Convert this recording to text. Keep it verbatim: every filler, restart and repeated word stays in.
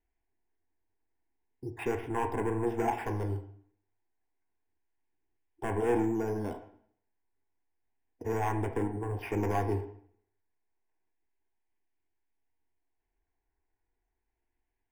انت شايف ان هو تراب الماس ده احسن منه؟ طب ايه ال ايه عندك الماتش اللي بعديه؟